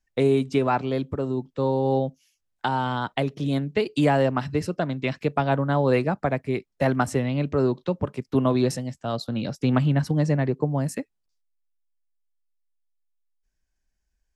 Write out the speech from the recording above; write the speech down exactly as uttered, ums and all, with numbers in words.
eh, llevarle el producto a- al cliente y además de eso también tienes que pagar una bodega para que te almacenen el producto porque tú no vives en Estados Unidos. ¿Te imaginas un escenario como ese?